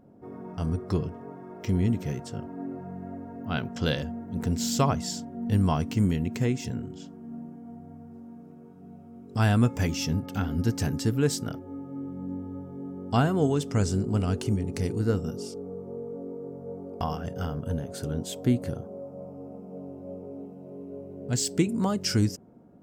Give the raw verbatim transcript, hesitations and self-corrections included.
I'm a good communicator. I am clear and concise in my communications. I am a patient and attentive listener. I am always present when I communicate with others. I am an excellent speaker. I speak my truth